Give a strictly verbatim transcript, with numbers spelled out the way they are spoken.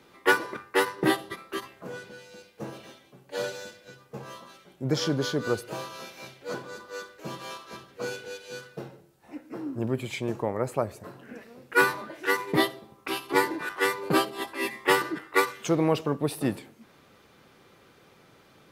Дыши, дыши просто. Не будь учеником, расслабься. Что ты можешь пропустить?